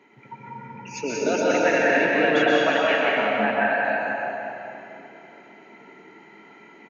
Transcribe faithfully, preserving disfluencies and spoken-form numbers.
Sus dos primeras películas no parecían de contar.